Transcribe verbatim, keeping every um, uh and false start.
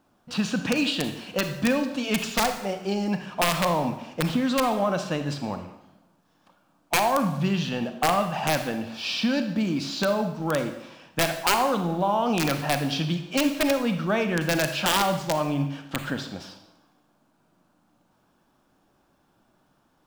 Anticipation. It built the excitement in our home. And here's what I want to say this morning. Our vision of heaven should be so great that our longing of heaven should be infinitely greater than a child's longing for Christmas.